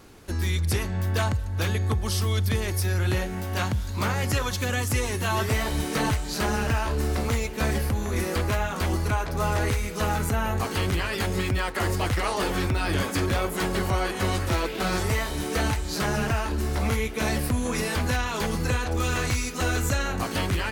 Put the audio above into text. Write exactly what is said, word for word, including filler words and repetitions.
Ты где-то далеко бушует ветер лета, моя девочка раздета. Лето, жара, мы кайфуем до утра, твои глаза опьяняют меня, как с бокала вина, я тебя выпиваю до дна. Лето, жара, мы кайфуем до утра, твои глаза опьяняют.